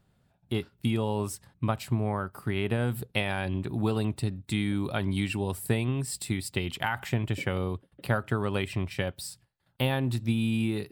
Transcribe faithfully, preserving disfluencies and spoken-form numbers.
It feels much more creative and willing to do unusual things, to stage action, to show character relationships. And the